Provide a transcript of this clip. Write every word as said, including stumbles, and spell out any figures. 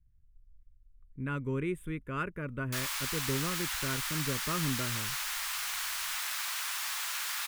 ਨਾਗੋਰੀ ਸਵੀਕਾਰ ਕਰਦਾ ਹੈ ਅਤੇ ਦੋਵਾਂ ਵਿਚਕਾਰ ਸਮਝੌਤਾ ਹੁੰਦਾ ਹੈ।